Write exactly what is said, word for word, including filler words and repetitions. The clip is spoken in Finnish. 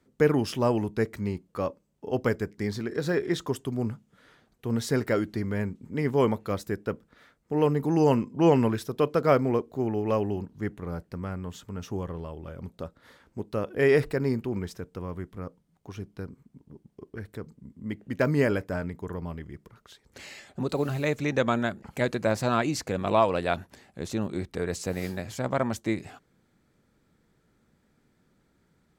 peruslaulutekniikka opetettiin sille, ja se iskostui mun tuonne selkäytimeen niin voimakkaasti, että mulla on niin kuin luon, luonnollista. Totta kai mulla kuuluu lauluun vibra, että mä en ole semmoinen suora laulaja, mutta, mutta ei ehkä niin tunnistettavaa vibra kuin sitten ehkä mitä mielletään niin kuin romaanivibraksi. No, mutta kun Leif Lindeman käytetään sanaa iskelmälaulaja sinun yhteydessä, niin se varmasti